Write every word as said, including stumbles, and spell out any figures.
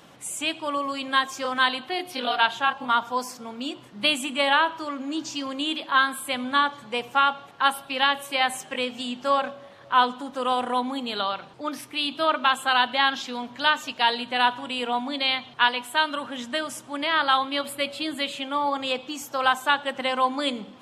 secolului naționalităților, așa cum a fost numit, dezideratul micii uniri a însemnat, de fapt, aspirația spre viitor al tuturor românilor. Un scriitor basarabean și un clasic al literaturii române, Alexandru Hâșdeu, spunea la o mie opt sute cincizeci și nouă în epistola sa către români: